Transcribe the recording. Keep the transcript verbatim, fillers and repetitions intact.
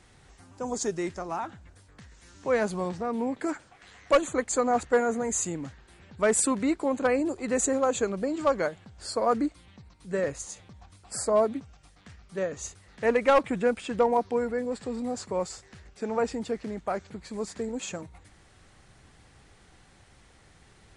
Então você deita lá, põe as mãos na nuca, pode flexionar as pernas lá em cima. Vai subir contraindo e descer relaxando, bem devagar. Sobe, desce, sobe, desce. É legal que o jump te dá um apoio bem gostoso nas costas. Você não vai sentir aquele impacto que você tem no chão.